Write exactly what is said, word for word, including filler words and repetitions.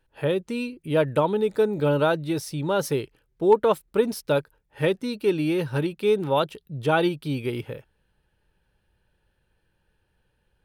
Haiti या Dominican गणराज्य सीमा से पोर्ट ऑ प्रिंस तक हैती के लिए हरिकेन वॉच जारी की गई है।